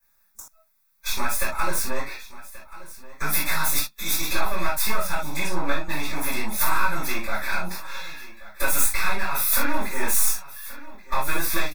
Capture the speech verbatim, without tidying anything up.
schmeißt er alles weg. Irgendwie krass. Ich, ich, ich glaube, Matthäus hat in diesem Moment nämlich irgendwie den wahren Weg erkannt. Dass es keine Erfüllung ist, auch wenn es vielleicht